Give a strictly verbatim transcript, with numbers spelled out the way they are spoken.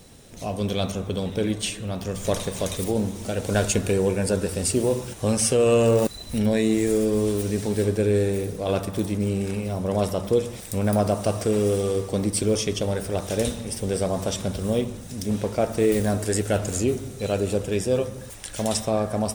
Având un antrenor pe domnul Pelici, un antrenor foarte, foarte bun, care pune accent pe organizare defensivă, însă noi, din punct de vedere al atitudinii, am rămas datori, nu ne-am adaptat condițiilor și aici mă refer la teren, este un dezavantaj pentru noi. Din păcate ne-am trezit prea târziu, era deja trei zero, cam asta, cam asta.